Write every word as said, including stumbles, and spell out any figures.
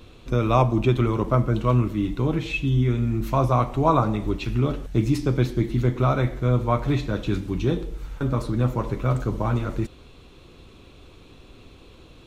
la bugetul european pentru anul viitor și în faza actuală a negocierilor există perspective clare că va crește acest buget. A subliniat foarte clar că banii ar trebui